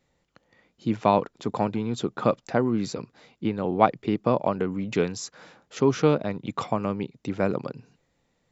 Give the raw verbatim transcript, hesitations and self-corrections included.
He vowed to continue to curb terrorism in a White Paper on the region's social and economic development